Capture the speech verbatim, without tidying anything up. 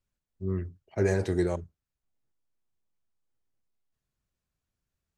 امم حد هنا كده.